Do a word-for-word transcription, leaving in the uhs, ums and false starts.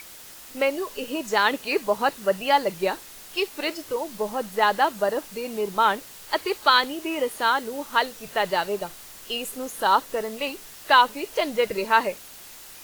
ਮੈਨੂੰ ਇਹ ਜਾਣ ਕੇ ਬਹੁਤ ਵਧੀਆ ਲੱਗਿਆ ਕੀ ਫਰਿੱਜ ਤੋਂ ਬਹੁਤ ਜ਼ਿਆਦਾ ਬਰਫ਼ ਦੇ ਨਿਰਮਾਣ ਅਤੇ ਪਾਣੀ ਦੇ ਰਸਾਂ ਨੂੰ ਹੱਲ ਕੀਤਾ ਜਾਵੇਗਾ। ਇਸ ਨੂੰ ਸਾਫ਼ ਕਰਨ ਲਈ ਕਾਫ਼ੀ ਝੰਜਟ ਰਿਹਾ ਹੈ।